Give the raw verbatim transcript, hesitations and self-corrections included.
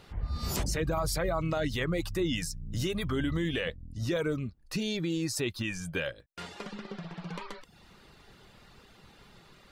Seda Sayan'la Yemekteyiz yeni bölümüyle yarın T V sekizde.